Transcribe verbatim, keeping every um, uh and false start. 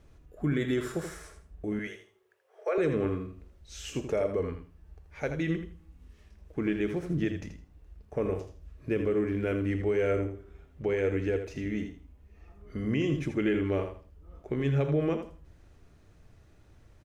kulle ɗe fof o wi hole mon sukabam haɓɓimi kulle ɗe fof jeddi kono nde mbarodi namdi boyaru boyaru jabti wi min cukalel ma komin haɓɓuma